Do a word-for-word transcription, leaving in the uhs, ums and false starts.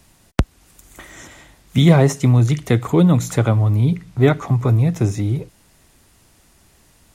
Wie heißt die Musik der Krönungszeremonie? Wer komponierte sie?